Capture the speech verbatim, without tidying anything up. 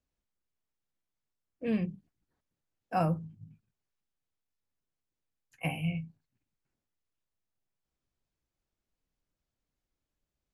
Ừ. Ờ. À.